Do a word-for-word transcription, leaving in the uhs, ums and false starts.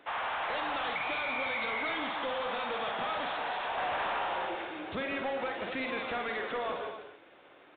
In they go, Willie le Roux scores under the post. Plenty of all back defenders coming across.